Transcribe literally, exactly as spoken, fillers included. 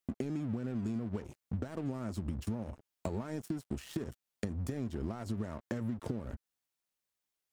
Emmy winner Lena Waithe. Battle lines will be drawn, alliances will shift, and danger lies around every corner.